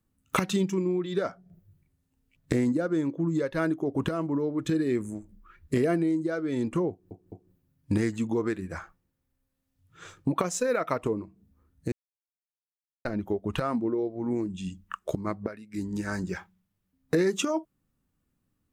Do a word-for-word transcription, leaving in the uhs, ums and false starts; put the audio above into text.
Kati ntunuulira. Enjaba enkulu yatandika okutambula obutereevu era n'enjaba ento n'egigoberera. Mu kaseera katono yatandika okutambula obulungi ku mabbali g'ennyanja. Ekyo